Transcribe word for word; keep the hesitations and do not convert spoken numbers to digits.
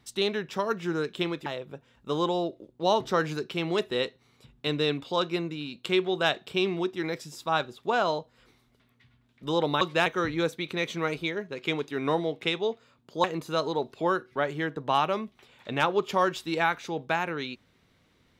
standard charger that came with your, the little wall charger that came with it, and then plug in the cable that came with your Nexus five as well. The little mic jack or U S B connection right here that came with your normal cable, plug into that little port right here at the bottom, and that will charge the actual battery.